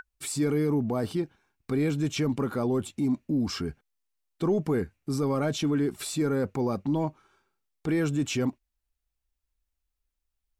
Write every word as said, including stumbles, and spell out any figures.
в серые рубахи, прежде чем проколоть им уши. Трупы заворачивали в серое полотно, прежде чем